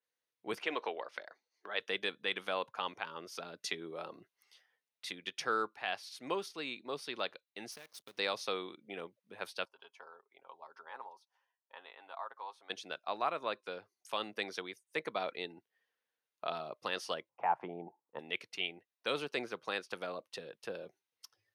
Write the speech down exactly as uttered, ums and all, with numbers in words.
with chemical warfare, right? They de- they develop compounds uh, to um, to deter pests, mostly mostly like insects, but they also, you know, have stuff to deter, you know, larger animals. And and the article also mentioned that a lot of like the fun things that we think about in uh, plants like caffeine and nicotine, those are things that plants develop to to